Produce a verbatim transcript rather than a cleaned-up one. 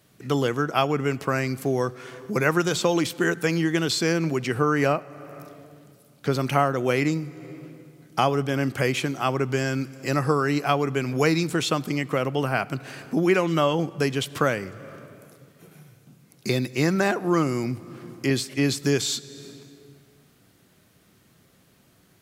delivered. I would have been praying for whatever this Holy Spirit thing you're going to send, would you hurry up? Because I'm tired of waiting. I would have been impatient. I would have been in a hurry. I would have been waiting for something incredible to happen. But we don't know. They just prayed. And in that room is, is this